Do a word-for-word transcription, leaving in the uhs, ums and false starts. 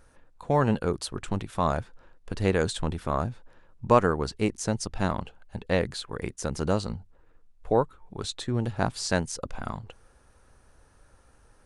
Corn and oats were twenty-five, potatoes twenty-five, butter was eight cents a pound, and eggs were eight cents a dozen. Pork was two and a half cents a pound.